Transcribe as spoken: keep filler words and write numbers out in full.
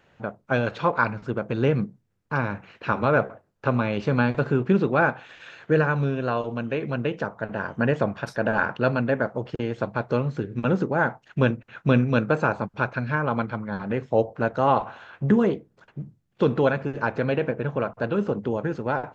แบบเออชอบอ่านหนังสือแบบเป็นเล่มอ่าถามว่าแบบทำไมใช่ไหมก็คือพี่รู้สึกว่าเวลามือเรามันได้มันได้จับกระดาษมันได้สัมผัสกระดาษแล้วมันได้แบบโอเคสัมผัสตัวหนังสือมันรู้สึกว่าเหมือนเหมือนเหมือนประสาทสัมผัสทั้งห้าเรามันทำงานได้ครบแล้วก็ด้วยส่วนตัวนะคืออาจจะไม่ได้แบบเป็นทุกคนหรอกแต่ด้วยส่วนตัวพี่รู้สึกว่า